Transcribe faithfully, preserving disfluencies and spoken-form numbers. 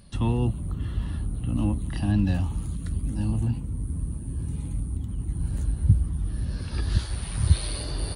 Tall, don't know what kind they are. They're lovely.